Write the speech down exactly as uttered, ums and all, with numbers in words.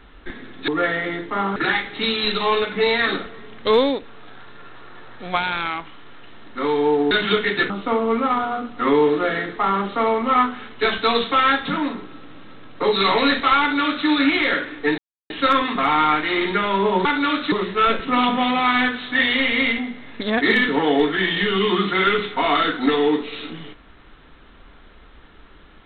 Black keys on the piano. Oh. Wow. Do, let's look at the so la, do, re, fa, so la. Just those five tunes. Those are the only five notes you'll hear. And somebody knows five notes you the trouble I've seen. Yep. It only uses five notes.